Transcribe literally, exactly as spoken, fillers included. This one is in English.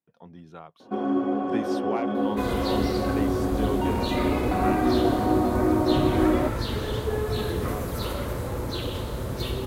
on these apps. They swipe on the phone, they still get